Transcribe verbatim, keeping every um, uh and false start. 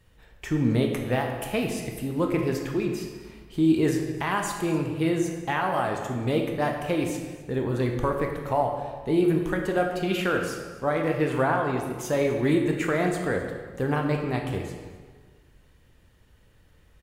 to make that case. If you look at his tweets, he is asking his allies to make that case that it was a perfect call. They even printed up t-shirts right at his rallies that say, read the transcript. They're not making that case.